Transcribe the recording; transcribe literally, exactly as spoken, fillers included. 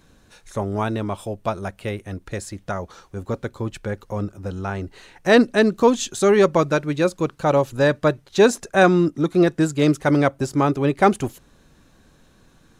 Hlongwane Magopa Lakay and Percy Tau. We've got the coach back on the line. And and coach, sorry about that, we just got cut off there, but just um looking at these games coming up this month, when it comes to